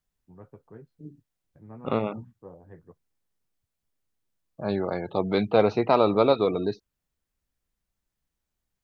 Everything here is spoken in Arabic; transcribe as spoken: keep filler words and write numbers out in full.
مرتب كويس، ان انا اشوف اه. آه، هجرة. ايوه ايوه، طب انت رسيت على البلد ولا لسه؟